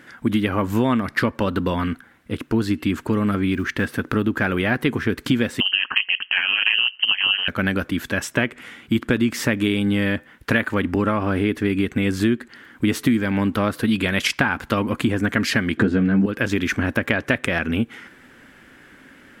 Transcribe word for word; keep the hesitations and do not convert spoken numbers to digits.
hogy ugye ha van a csapatban egy pozitív koronavírus tesztet produkáló játékos, őt kiveszik a negatív tesztek, itt pedig szegény Trek vagy Bora, ha a hétvégét nézzük, ugye Steven mondta azt, hogy igen, egy stábtag, akihez nekem semmi közöm nem volt, ezért is mehetek el tekerni.